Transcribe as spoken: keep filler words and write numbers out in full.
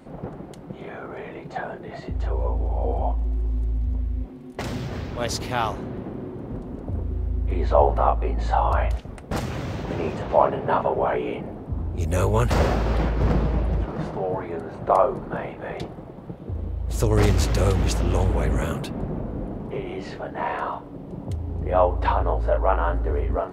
You really turned this into a war. Where's Cal? He's holed up inside. We need to find another way in. You know one? Through Thorian's Dome, maybe. Thorian's Dome is the long way round. It is for now. The old tunnels that run under it run